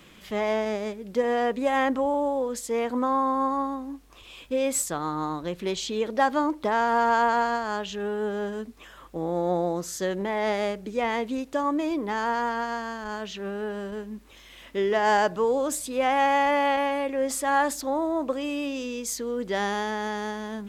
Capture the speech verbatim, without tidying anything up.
Fais de bien beaux serments, et sans réfléchir davantage, on se met bien vite en ménage. Le beau ciel s'assombrit soudain.